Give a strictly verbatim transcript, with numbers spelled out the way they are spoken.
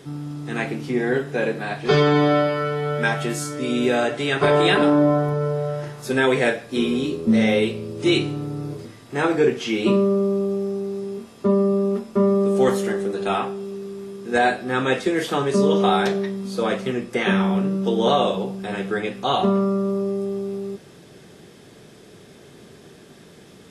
and I can hear that it matches matches the uh, D on my piano. So now we have E, A, D. Now we go to G, the fourth string from the top. That now my tuner's telling me it's a little high, so I tune it down below and I bring it up.